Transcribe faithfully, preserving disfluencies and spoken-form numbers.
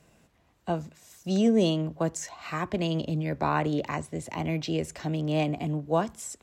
of feeling what's happening in your body as this energy is coming in and what's